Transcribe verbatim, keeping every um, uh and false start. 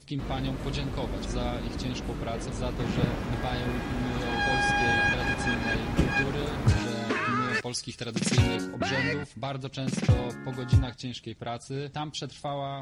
Wszystkim paniom podziękować za ich ciężką pracę, za to, że dbają i pilnują polskiej tradycyjnej kultury, że pilnują polskich tradycyjnych obrzędów. Bardzo często po godzinach ciężkiej pracy tam przetrwała